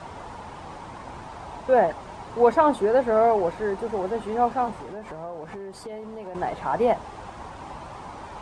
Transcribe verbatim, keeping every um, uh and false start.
对，我上学的时候，我是就是我在学校上学的时候，我是先那个奶茶店，